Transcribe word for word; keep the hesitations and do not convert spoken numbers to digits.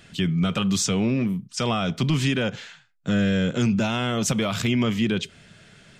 Que na tradução, sei lá, tudo vira é, andar, sabe? A rima vira, tipo,